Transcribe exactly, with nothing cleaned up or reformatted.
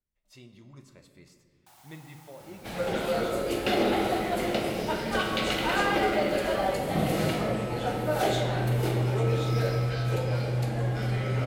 til en juletræsfest. Men vi får ikke...